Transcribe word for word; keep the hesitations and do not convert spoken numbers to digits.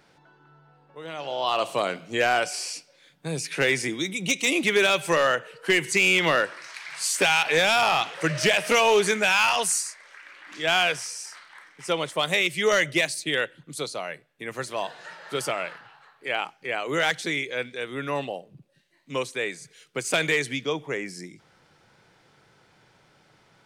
We're going to have a lot of fun. Yes. That is crazy. We can, can you give it up for our creative team or staff? Yeah. For Jethro who's in the house. Yes. It's so much fun. Hey, if you are a guest here, I'm so sorry. You know, first of all, I'm so sorry. Yeah, yeah. We're actually, uh, we're normal most days. But Sundays, we go crazy.